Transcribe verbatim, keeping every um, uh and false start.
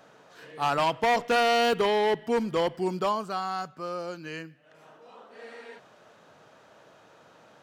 À l'emporter, do poum, do poum, dans un poney.